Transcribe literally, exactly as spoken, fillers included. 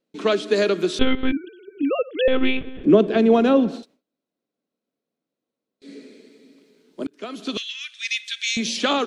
Crush the head of the serpent, not Mary, not anyone else. When it comes to the Lord, we need to be sharp.